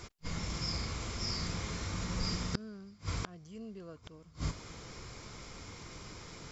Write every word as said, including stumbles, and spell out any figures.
м один беллатор